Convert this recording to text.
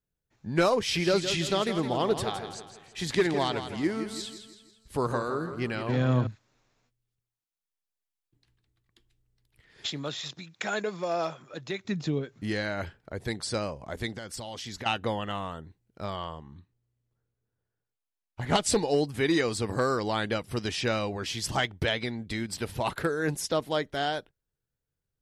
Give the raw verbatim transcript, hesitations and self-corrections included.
No, she does. She she's not even monetized. She's getting a lot of views for her, you know. Yeah. She must just be kind of uh, addicted to it. Yeah, I think so. I think that's all she's got going on. Um, I got some old videos of her lined up for the show where she's like begging dudes to fuck her and stuff like that.